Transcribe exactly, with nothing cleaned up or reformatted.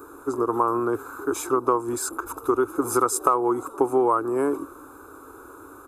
z normalnych środowisk, w których wzrastało ich powołanie.